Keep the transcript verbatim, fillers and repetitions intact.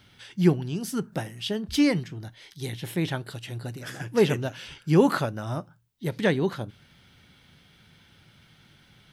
永宁寺本身建筑呢也是非常可圈可点的，为什么呢？有可能，也不叫有可能，